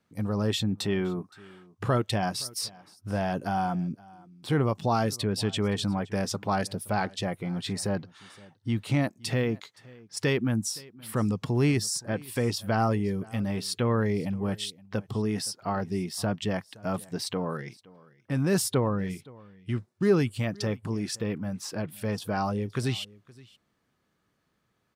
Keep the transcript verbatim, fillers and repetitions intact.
in relation to protests that um, sort of applies to a situation like this, applies to fact-checking, which he said, you can't take statements from the police at face value in a story in which the police are the subject of the story. In this story, you really can't take police statements at face value because a